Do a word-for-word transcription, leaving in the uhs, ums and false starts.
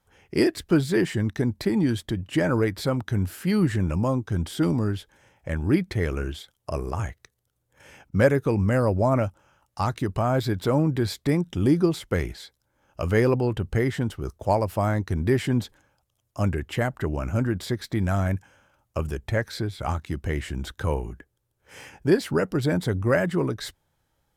Its position continues to generate some confusion among consumers and retailers alike. Medical marijuana occupies its own distinct legal space, available to patients with qualifying conditions under Chapter one hundred sixty-nine of the Texas Occupations Code. This represents a gradual expansion